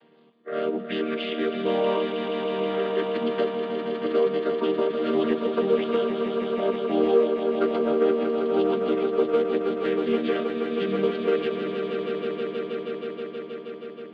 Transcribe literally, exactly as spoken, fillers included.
Убежище, это никак, но никакой возможности, потому что отбор, законодательство должно тоже создать это стремление именно в стране.